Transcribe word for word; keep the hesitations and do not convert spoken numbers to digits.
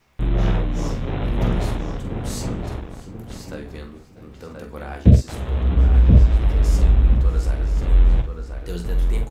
Está vivendo com tanta coragem, se expor, crescendo em todas as áreas. Deus dentro tem